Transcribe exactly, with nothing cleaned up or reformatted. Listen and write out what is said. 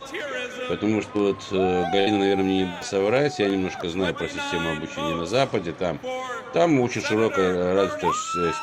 Потому что вот Галина, наверное, мне не соврать, я немножко знаю про систему обучения на Западе. Там, там очень широкая развитая